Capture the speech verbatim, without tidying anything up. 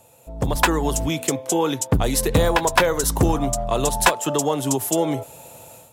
But my spirit was weak and poorly. I used to air when my parents called me. I lost touch with the ones who were for me.